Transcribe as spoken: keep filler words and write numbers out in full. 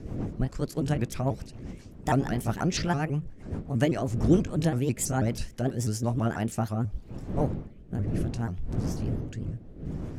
mal kurz untergetaucht, dann einfach anschlagen. Und wenn ihr auf Grund unterwegs seid, dann ist es nochmal einfacher. Oh, da habe ich mich vertan. Das ist die Route hier.